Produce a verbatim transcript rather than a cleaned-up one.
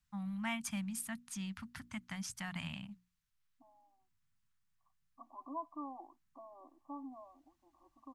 정말 재밌었지, 풋풋했던 시절에. 어, 고등학교 때 처음에 오신 제주도